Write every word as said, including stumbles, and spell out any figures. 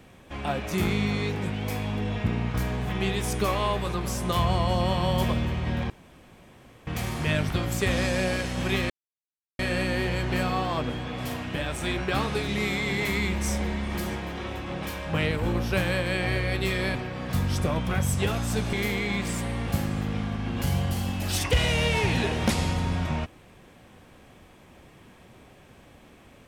Один в мире скованном сном, между всех времен безымянных лиц, мы уже не, что проснется кис.